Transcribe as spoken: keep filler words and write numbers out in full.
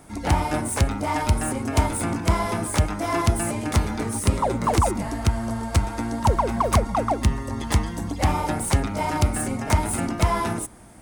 Dancing, dancing, dancing, dancing, dancing in the silver sky. Dancing, dancing, dancing, dancing.